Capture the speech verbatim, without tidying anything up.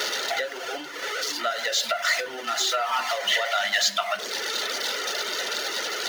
ajaluhum la yastakhiruna sa'atan wa la yastaqdimun.